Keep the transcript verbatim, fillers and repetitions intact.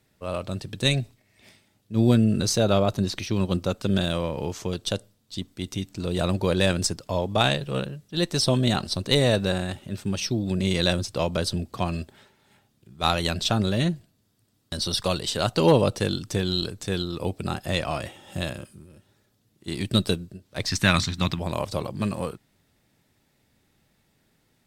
eller den type ting. Noen ser det har vært en diskusjon rundt dette med å, å få ChatGPT til å gjennomgå eleven sitt arbeid, og det er litt det samme igjen. Sant? Er det informasjon i eleven sitt arbeid som kan være gjenkjennelig, så skal ikke dette over til, til, til OpenAI, eh, uten at det eksisterer en slags databehandleravtaler. Men og,